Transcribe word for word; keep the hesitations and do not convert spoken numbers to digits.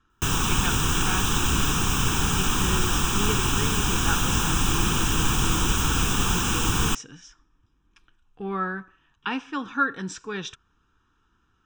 pick up the trash because we had agreed that that was something that we would do on a daily basis. Or I feel hurt and squished